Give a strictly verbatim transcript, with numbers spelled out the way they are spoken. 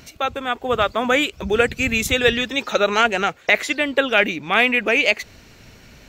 इसी बात पे मैं आपको बताता हूँ भाई, बुलेट की रीसेल वैल्यू इतनी खतरनाक है ना। एक्सीडेंटल गाड़ी, माइंड इट भाई।